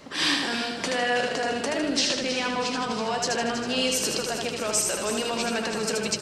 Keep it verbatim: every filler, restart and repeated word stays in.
Te, ten termin szczepienia można odwołać, ale no nie jest to takie proste, bo nie możemy tego zrobić